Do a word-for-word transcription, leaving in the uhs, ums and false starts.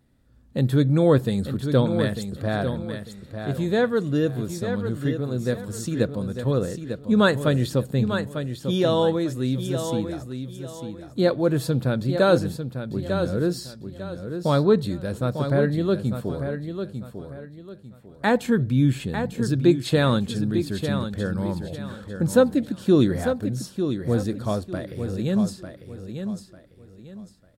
and to ignore things which don't match the pattern. If you've ever lived with someone who frequently left the seat up on the toilet, you might find yourself thinking, he always leaves the seat up. Yet what if sometimes he doesn't? Would you notice? Why would you? That's not the pattern you're looking for. Attribution is a big challenge in researching the paranormal. When something peculiar happens, was it caused by aliens?